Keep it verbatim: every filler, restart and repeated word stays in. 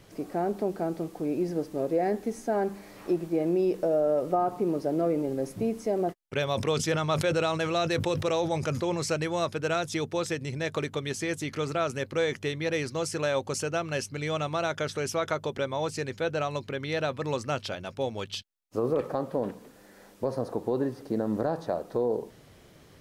Kanton, kanton koji je izvozno orijentisan i gdje mi vapimo za novim investicijama. Prema procjenama federalne vlade, potpora ovom kantonu sa nivoa federacije u posljednjih nekoliko mjeseci kroz razne projekte i mjere iznosila je oko sedamnaest miliona maraka, što je svakako prema ocjeni federalnog premijera vrlo značajna pomoć. Za uzvrat kanton Bosansko-Podrinjski nam vraća to